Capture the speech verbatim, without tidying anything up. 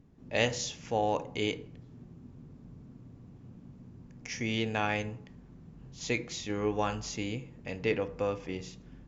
S four eight three nine six Zero one C and Date of birth IS